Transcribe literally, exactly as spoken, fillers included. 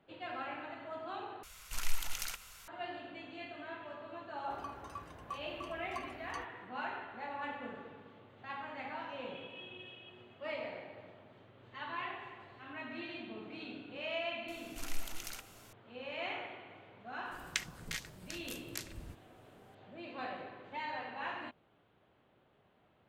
এটা ঘরের মধ্যে প্রথম লিখতে গিয়ে তোমরা প্রথমত এই করে দুইটা ঘর ব্যবহার করবে। তারপর দেখাও এ হয়ে গেল। আবার আমরা বি লিখব, B A B A B দুই ঘরে খেয়াল রাখবা।